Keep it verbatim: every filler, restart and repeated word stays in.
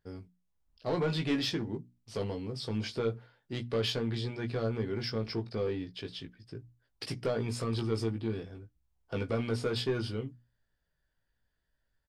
Evet. Ama bence gelişir bu zamanla. Sonuçta ilk başlangıcındaki haline göre şu an çok daha iyi ChatGPT. Bir tık daha insancıl yazabiliyor yani. Hani ben mesela şey yazıyorum.